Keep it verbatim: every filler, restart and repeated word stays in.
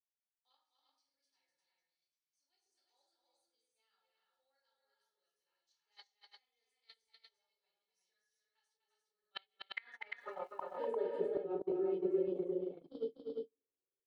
Opt into retirement. So what this also is now a four hours oil patch that is